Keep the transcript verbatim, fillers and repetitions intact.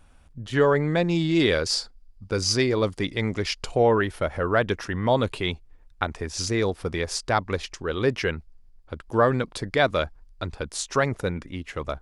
During many years, the zeal of the English Tory for hereditary monarchy and his zeal for the established religion had grown up together and had strengthened each other.